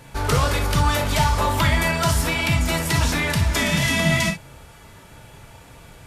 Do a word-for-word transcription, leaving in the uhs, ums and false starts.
Продиктуй, як я повинен на світі цим жити.